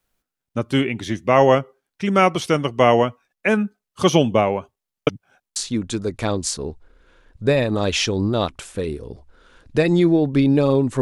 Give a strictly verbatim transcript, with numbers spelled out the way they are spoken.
Natuurinclusief bouwen, klimaatbestendig bouwen en gezond bouwen. You to the council, then I shall not fail. Then you will be known for